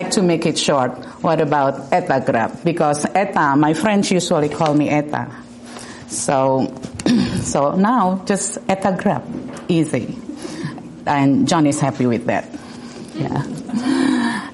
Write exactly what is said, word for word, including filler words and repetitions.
To make it short, what about ETA Grab? Because ETA, my friends usually call me ETA. So, so now just ETA Grab, easy. And John is happy with that. Yeah.